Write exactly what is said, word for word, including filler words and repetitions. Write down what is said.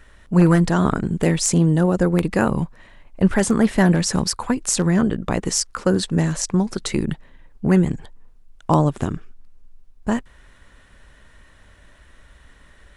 We went on. There seemed no other way to go, and presently found ourselves quite surrounded by this closed-massed multitude, women, all of them. But